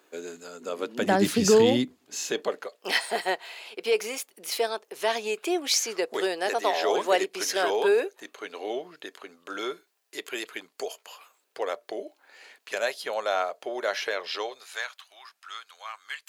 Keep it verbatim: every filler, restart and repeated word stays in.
euh, dans, dans votre panier dans d'épicerie. C'est pas le cas. Et puis, il existe différentes variétés aussi de prunes. Oui, hein, quand on, jaunes, on voit l'épicerie un peu. Des prunes rouges, des prunes bleues et puis des prunes pourpres pour la peau. Puis il y en a qui ont la peau, la chair jaune, verte, rouge, bleue, noire, multi